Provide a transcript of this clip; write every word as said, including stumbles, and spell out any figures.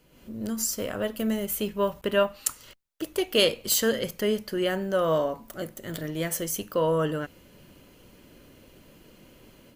no sé, a ver qué me decís vos, pero viste que yo estoy estudiando, en realidad soy psicóloga.